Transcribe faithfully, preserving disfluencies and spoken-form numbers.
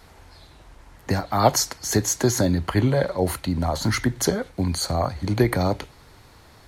Der Arzt setzte seine Brille auf die Nasenspitze und sah Hildegard